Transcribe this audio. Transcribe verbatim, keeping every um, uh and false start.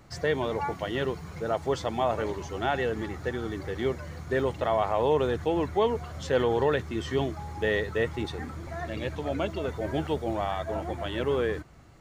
Tema de los compañeros de la Fuerza Armada Revolucionaria, del Ministerio del Interior, de los trabajadores, de todo el pueblo, se logró la extinción de, de este incendio. En estos momentos, de conjunto con, la, con los compañeros de,